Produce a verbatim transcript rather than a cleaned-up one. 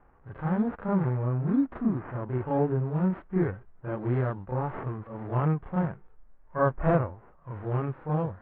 The time is coming when we too shall behold in one spirit that we are blossoms of one plant, or petals of one flower.